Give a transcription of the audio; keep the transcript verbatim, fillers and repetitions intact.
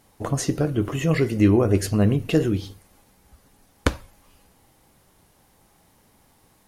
Principal de plusieurs jeux vidéo avec son ami Kazooie.